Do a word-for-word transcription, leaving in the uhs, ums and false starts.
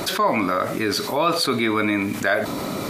formula is also given in that